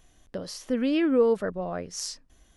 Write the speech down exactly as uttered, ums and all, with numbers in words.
those three Rover boys.